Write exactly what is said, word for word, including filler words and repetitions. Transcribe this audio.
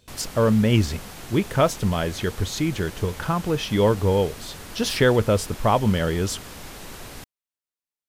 are amazing. We customize your procedure to accomplish your goals. Just share with us the problem areas